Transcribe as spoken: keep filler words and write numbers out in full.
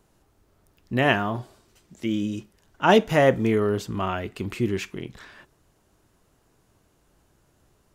Now, the iPad mirrors my computer screen.